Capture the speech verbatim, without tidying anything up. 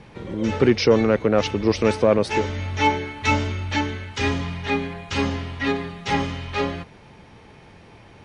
priče o nekoj našoj društvenoj stvarnosti.